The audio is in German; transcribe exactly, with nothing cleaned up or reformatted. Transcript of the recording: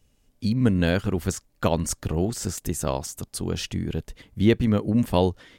immer näher auf ein ganz grosses Desaster zusteuern, wie bei einem Unfall